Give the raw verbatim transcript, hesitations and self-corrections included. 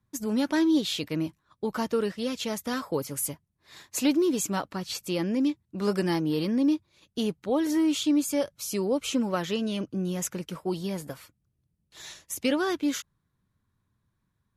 с двумя помещиками, у которых я часто охотился, с людьми весьма почтенными, благонамеренными и пользующимися всеобщим уважением нескольких уездов. Сперва опишу